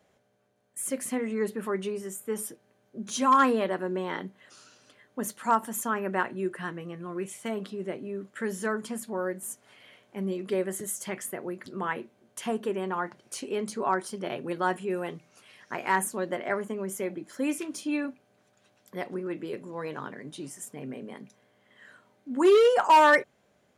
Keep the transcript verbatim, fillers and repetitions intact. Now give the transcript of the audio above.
six hundred years before Jesus, this giant of a man was prophesying about you coming. And Lord, we thank you that you preserved his words and that you gave us this text that we might take it in our to, into our today. We love you, and I ask, Lord, that everything we say would be pleasing to you, that we would be a glory and honor. In Jesus' name, amen. We are